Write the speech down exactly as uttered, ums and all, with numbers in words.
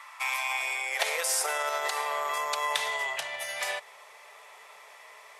Direção.